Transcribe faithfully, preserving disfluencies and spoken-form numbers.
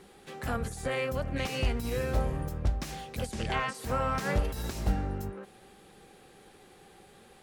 Conversate with me and you, guess we asked for it.